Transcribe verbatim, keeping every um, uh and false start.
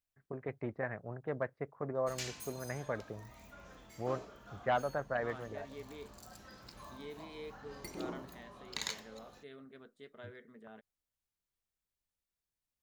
School के teacher हैं, उनके बच्चे खुद गवर्नमेंट स्कूल में नहीं पढ़ते हैं, वो ज़्यादातर प्राइवेट हाँ में यार, जाते ये हैं। भी ये भी एक कारण है, सही कह रहे हो आप कि उनके बच्चे प्राइवेट में जा रहे